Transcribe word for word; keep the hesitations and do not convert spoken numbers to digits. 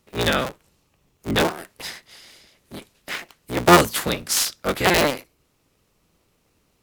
you know, no, you're both twinks, okay?